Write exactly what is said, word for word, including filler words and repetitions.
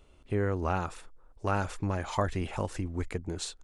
Here laugh, laugh, my hearty, healthy wickedness.